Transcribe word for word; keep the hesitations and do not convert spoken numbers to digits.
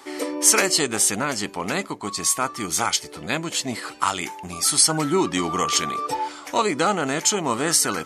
Sreća je da se nađe poneko ko će stati u zaštitu nemoćnih, ali nisu samo ljudi ugroženi. Ovih dana ne čujemo vesele